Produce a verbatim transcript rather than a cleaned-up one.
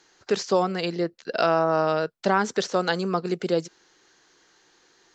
персоны или т- а, трансперсоны, они могли переодеваться